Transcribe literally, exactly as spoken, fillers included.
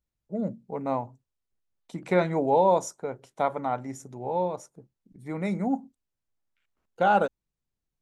Um ou não? Que ganhou o Oscar, que estava na lista do Oscar. Viu nenhum? Cara,